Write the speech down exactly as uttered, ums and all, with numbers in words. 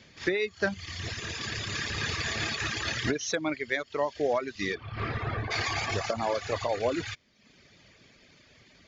feita. Vê se semana que vem eu troco o óleo dele. Já tá na hora de trocar o óleo.